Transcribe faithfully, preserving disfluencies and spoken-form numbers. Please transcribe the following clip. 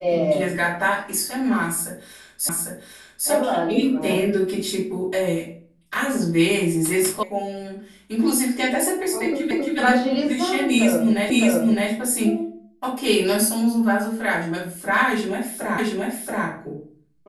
tem que É, resgatar, isso é massa. Massa. é Só que eu lógico, né? entendo que, tipo, é, às vezes, eles com. Inclusive, tem até essa perspectiva que vem do cristianismo, Fragilizando. né? Cristianismo, né? Tipo assim, ok, nós somos um vaso frágil, mas frágil não é frágil, não é fraco.